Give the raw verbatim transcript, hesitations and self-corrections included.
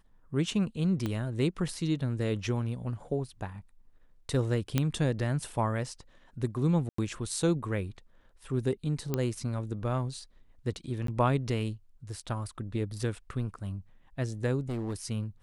Reaching India, they proceeded on their journey on horseback, till they came to a dense forest, the gloom of which was so great, through the interlacing of the boughs, that even by day the stars could be observed twinkling, as though they were seen